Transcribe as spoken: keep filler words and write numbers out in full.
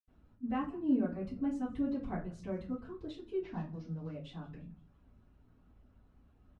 Back in New York, I took myself to a department store to accomplish a few trifles in the way of shopping.